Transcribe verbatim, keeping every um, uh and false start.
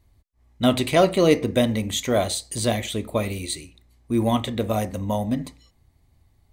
Now to calculate the bending stress is actually quite easy. We want to divide the moment